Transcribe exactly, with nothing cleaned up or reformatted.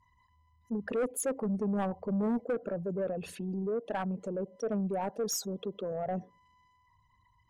Lucrezia continuò comunque a provvedere al figlio tramite lettere inviate al suo tutore.